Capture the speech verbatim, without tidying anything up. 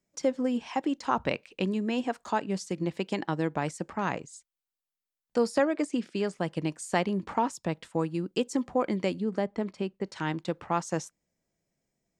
relatively heavy topic, and you may have caught your significant other by surprise. Though surrogacy feels like an exciting prospect for you, it's important that you let them take the time to process